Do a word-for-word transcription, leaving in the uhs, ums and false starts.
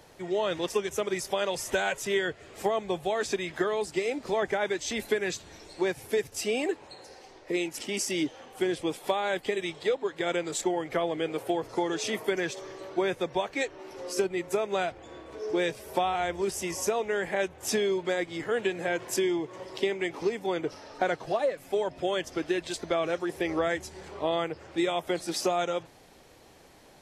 One. Let's look at some of these final stats here from the varsity girls game. Clark Ivett, she finished with fifteen. Haynes Kesey finished with five. Kennedy Gilbert got in the scoring column in the fourth quarter. She finished with a bucket. Sydney Dunlap with five. Lucy Zellner had two. Maggie Herndon had two. Camden Cleveland had a quiet four points, but did just about everything right on the offensive side of